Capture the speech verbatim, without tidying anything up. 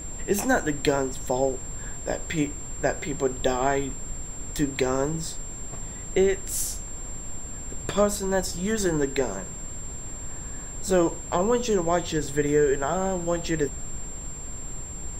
It's not the gun's fault that pe that people die to guns. It's the person that's using the gun. So I want you to watch this video, and I want you to